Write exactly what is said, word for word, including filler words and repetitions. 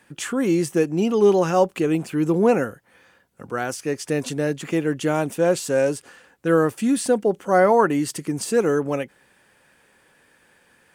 trees that need a little help getting through the winter. Nebraska Extension educator John Fesch says there are a few simple priorities to consider when it